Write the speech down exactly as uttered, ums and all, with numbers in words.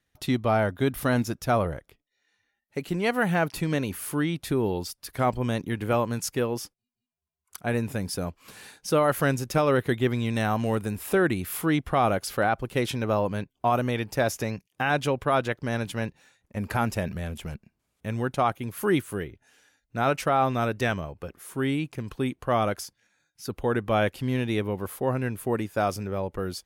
to you by our good friends at Telerik. Hey, can you ever have too many free tools to complement your development skills? I didn't think so. So our friends at Telerik are giving you now more than thirty free products for application development, automated testing, agile project management, and content management. And we're talking free, free. Not a trial, not a demo, but free, complete products supported by a community of over four hundred forty thousand developers